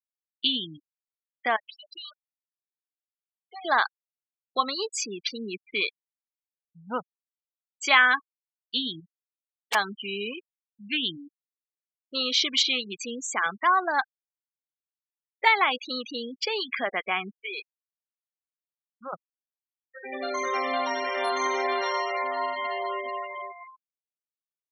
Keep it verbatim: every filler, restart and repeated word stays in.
E 的拼音。对了，我们一起拼一次。V 加 E 等于 V。你是不是已经想到了？再来听一听这一课的单词。V